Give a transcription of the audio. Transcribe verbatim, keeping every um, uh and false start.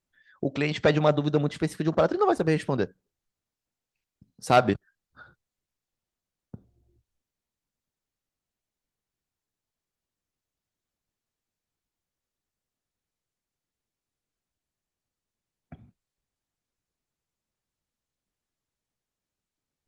O cliente pede uma dúvida muito específica de um prato, ele não vai saber responder, sabe?